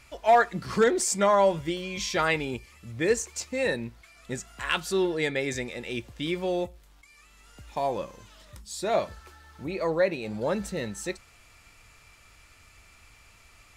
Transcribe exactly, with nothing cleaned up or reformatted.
Art Grimmsnarl V Shiny. This tin is absolutely amazing, and a Thievul Hollow. So, we are ready in one ten, six...